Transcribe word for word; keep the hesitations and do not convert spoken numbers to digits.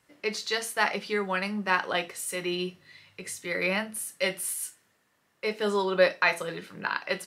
It's just that if you're wanting that like city experience, it's it feels a little bit isolated from that. It's